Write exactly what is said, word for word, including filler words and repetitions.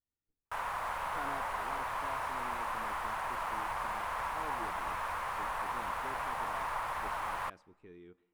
Found out a lot of fascinating information, history, science, all of the above. So again, go check it out. This podcast will kill you.